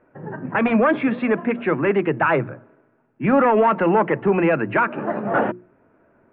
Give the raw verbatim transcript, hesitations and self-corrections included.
I mean, once you've seen a picture of Lady Godiva, you don't want to look at too many other jockeys.